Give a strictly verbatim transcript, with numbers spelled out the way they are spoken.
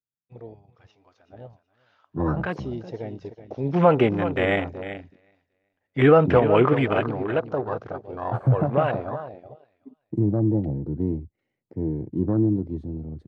으로 가신 거잖아요. 한 네. 가지 제가 인제 궁금한 게 있는데 일반 병 월급이 많이 올랐다고 하더라고요. 얼마예요? 일반 병 월급이 그 이번 연도 기준으로